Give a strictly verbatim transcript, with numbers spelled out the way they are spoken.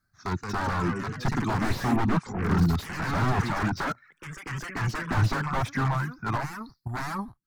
在这个会生活的同人的时候，找一下 Has that crossed your mind at all? Well,